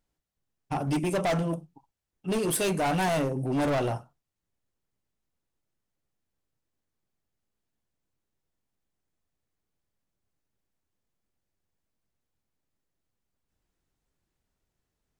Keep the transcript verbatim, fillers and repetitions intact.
हाँ, दीपिका पादुकोण। नहीं, उसका एक गाना है घूमर वाला।